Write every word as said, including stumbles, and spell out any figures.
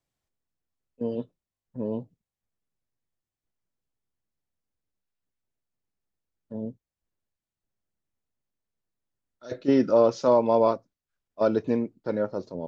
مم. مم. مم. اكيد اه، سوا مع بعض. اه، الاتنين تانية وتالتة مع بعض.